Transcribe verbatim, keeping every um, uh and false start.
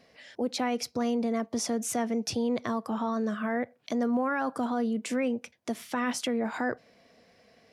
which I explained in episode seventeen, Alcohol in the Heart. And the more alcohol you drink, the faster your heart